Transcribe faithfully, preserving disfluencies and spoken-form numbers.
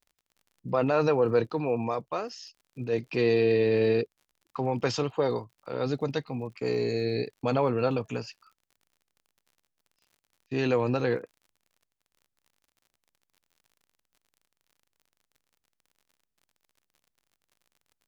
Van a devolver como mapas de que, como empezó el juego, haz de cuenta como que van a volver a lo clásico. Sí, le van a reg-